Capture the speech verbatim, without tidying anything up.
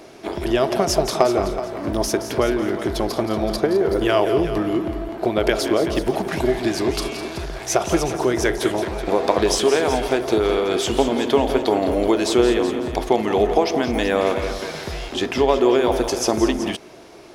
Il y a un point central dans cette toile que tu es en train de me montrer. Il y a un rond bleu qu'on aperçoit, qui est beaucoup plus gros que les autres. Ça représente quoi exactement? On va parler solaire en fait. Euh, souvent dans mes toiles, en fait, on, on voit des soleils. Parfois on me le reproche même, mais euh, j'ai toujours adoré en fait cette symbolique du